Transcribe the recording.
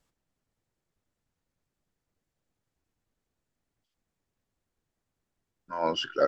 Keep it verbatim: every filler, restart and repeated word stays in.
No, sí, claro.